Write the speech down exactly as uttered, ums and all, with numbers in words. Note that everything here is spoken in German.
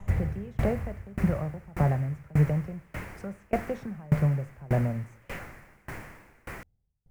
Die stellvertretende Europaparlamentspräsidentin zur skeptischen Haltung des Parlaments.